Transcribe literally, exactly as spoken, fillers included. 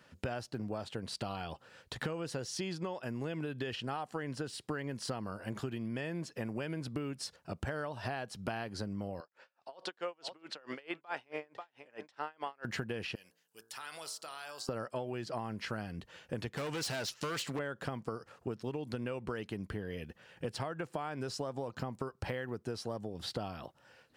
best in Western style. Tecovas has seasonal and limited edition offerings this spring and summer, including men's and women's boots, apparel, hats, bags, and more. All Tecovas boots are made by hand in a time-honored tradition with timeless styles that are always on trend. And Tecovas has first wear comfort with little to no break-in period. It's hard to find this level of comfort paired with this level of style.